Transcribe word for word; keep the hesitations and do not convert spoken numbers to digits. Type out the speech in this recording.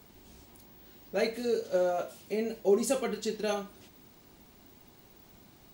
Like uh, in Odisha Patachitra,